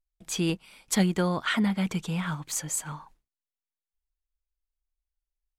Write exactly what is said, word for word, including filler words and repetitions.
같이 저희도 하나가 되게 하옵소서.